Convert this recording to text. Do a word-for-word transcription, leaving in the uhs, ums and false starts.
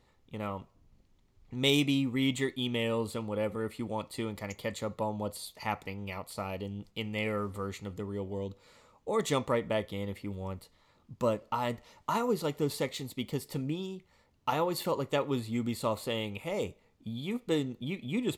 you know, maybe read your emails and whatever if you want to and kind of catch up on what's happening outside in, in their version of the real world, or jump right back in if you want. But I I always like those sections because to me, I always felt like that was Ubisoft saying, hey, you've been you, you just